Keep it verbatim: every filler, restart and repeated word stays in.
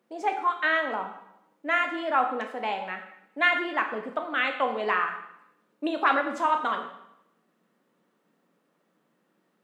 นี่ใช่ข้ออ้างเหรอหน้าที่เราคือนักแสดงนะหน้าที่หลักเลยคือต้องไม้ตรงเวลามีความรับผิดชอบหน่อย